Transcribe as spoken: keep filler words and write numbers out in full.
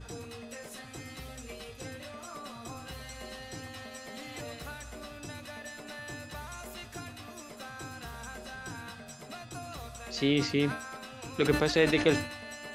Sí, sí. Lo que pasa es de que el